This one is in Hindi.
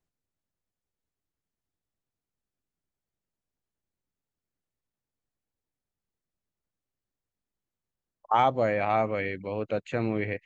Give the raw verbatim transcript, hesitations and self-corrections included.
हाँ भाई, हाँ भाई, बहुत अच्छा मूवी है।